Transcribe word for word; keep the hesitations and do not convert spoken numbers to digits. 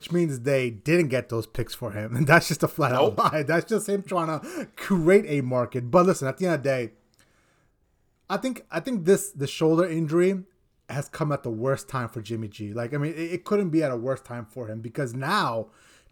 which means they didn't get those picks for him. And that's just a flat out nope. lie. That's just him trying to create a market. But listen, at the end of the day, I think I think this the shoulder injury has come at the worst time for Jimmy G. Like, I mean, it, it couldn't be at a worse time for him because now